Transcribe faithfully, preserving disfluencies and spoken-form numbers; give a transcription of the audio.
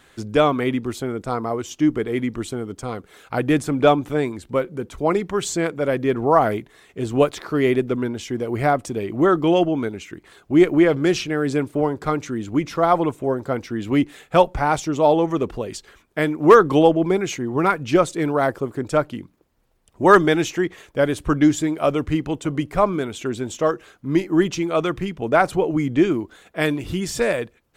was dumb eighty percent of the time. I was stupid eighty percent of the time. I did some dumb things, but the twenty percent that I did right is what's created the ministry that we have today. We're a global ministry. We, we have missionaries in foreign countries. We travel to foreign countries. We help pastors all over the place. And we're a global ministry. We're not just in Radcliffe, Kentucky. We're a ministry that is producing other people to become ministers and start me- reaching other people. That's what we do. And he said,